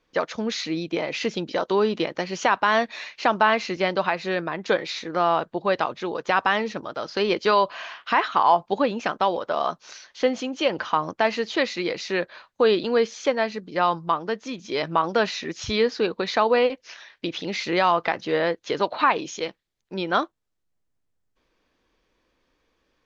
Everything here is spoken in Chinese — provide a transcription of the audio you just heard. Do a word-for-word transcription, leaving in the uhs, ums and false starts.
比较充实一点，事情比较多一点，但是下班上班时间都还是蛮准时的，不会导致我加班什么的，所以也就还好，不会影响到我的身心健康。但是确实也是会，因为现在是比较忙的季节，忙的时期，所以会稍微比平时要感觉节奏快一些。你呢？